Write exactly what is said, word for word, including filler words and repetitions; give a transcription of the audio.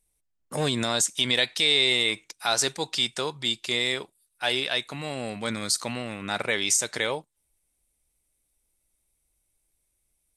Uy, no, es, y mira que hace poquito vi que hay, hay como, bueno, es como una revista, creo.